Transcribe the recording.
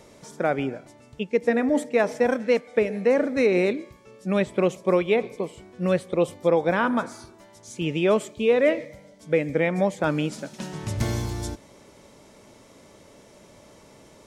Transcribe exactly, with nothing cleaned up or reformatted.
nuestra vida y que tenemos que hacer depender de Él nuestros proyectos, nuestros programas. Si Dios quiere, vendremos a misa.